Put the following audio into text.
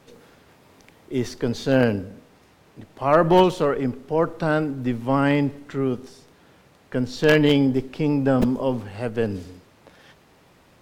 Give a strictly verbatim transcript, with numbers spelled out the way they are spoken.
is concerned. The parables are important divine truths concerning the kingdom of heaven.